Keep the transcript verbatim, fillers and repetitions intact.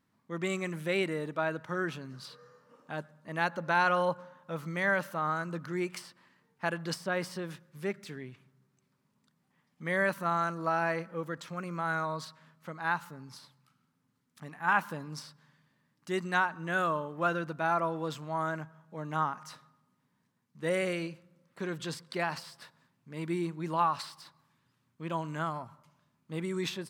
were being invaded by the Persians. At, and at the Battle of Marathon, the Greeks had a decisive victory. Marathon lay over twenty miles from Athens. And Athens did not know whether the battle was won or not. They could have just guessed, maybe we lost. We don't know. Maybe we should